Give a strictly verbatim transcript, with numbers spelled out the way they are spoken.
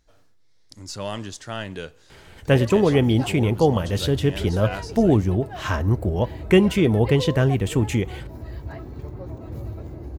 And so I'm just trying to但是中国人民去年购买的奢侈品呢，不如韩国。根据摩根士丹利的数据，